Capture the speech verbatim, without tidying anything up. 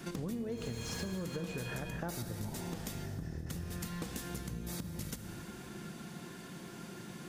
When he awakened, still no adventure had happened to him.